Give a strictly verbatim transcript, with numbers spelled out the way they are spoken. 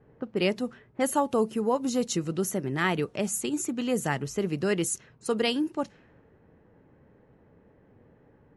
Preto ressaltou que o objetivo do seminário é sensibilizar os servidores sobre a importância